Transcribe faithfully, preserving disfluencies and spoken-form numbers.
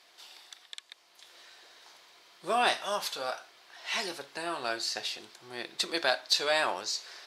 Right, after a hell of a download session, I mean, it took me about two hours,